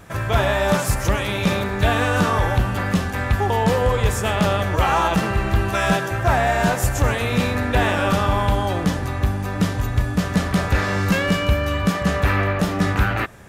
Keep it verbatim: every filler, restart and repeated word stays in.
Fast train down. Oh, yes, I'm riding that fast train down.